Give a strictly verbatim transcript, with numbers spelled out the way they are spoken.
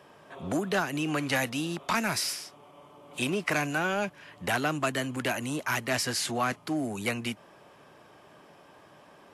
budak ni menjadi panas. Ini kerana dalam badan budak ni ada sesuatu yang di